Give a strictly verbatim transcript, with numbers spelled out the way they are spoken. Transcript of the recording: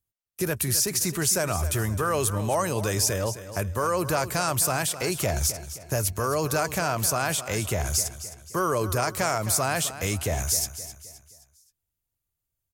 Get up to sixty percent off during Burrow's Memorial Day sale at burrow.com slash ACAST. That's burrow.com slash ACAST. burrow.com slash ACAST.